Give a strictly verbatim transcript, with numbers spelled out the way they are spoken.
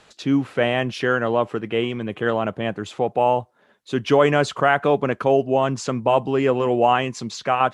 two fans sharing a love for the game and the Carolina Panthers football. So join us, crack open a cold one, some bubbly, a little wine, some scotch,